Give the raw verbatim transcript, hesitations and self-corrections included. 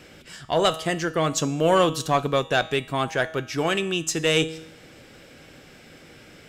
I'll have Kendrick on tomorrow to talk about that big contract, but joining me today